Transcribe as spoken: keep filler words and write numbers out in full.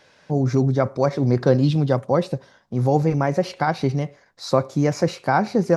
O jogo de aposta, o mecanismo de aposta envolvem mais as caixas, né? Só que essas caixas,